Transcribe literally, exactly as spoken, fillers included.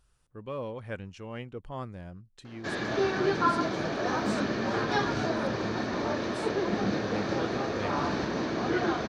Ribaud had enjoined upon them to use they would not make.